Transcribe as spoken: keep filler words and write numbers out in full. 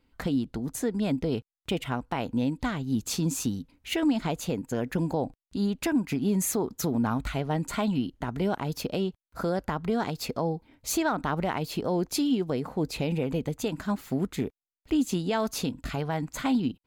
可以独自面对这场百年大疫侵袭。声明还谴责中共以政治因素阻挠台湾参与 W H A 和 W H O， 希望 W H O 基于维护全人类的健康福祉，立即邀请台湾参与